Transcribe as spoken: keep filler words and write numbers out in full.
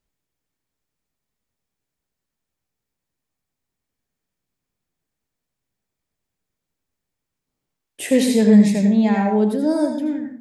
确实很神秘啊。我觉得就是